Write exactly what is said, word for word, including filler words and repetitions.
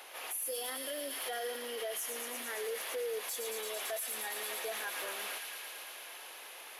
Se han registrado migraciones al este de China y ocasionalmente a Japón.